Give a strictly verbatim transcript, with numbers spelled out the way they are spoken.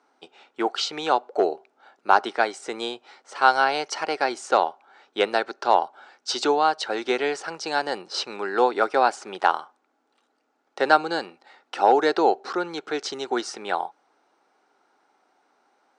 욕심이 없고 마디가 있으니 상아의 차례가 있어 옛날부터 지조와 절개를 상징하는 식물로 여겨왔습니다. 대나무는 겨울에도 푸른 잎을 지니고 있으며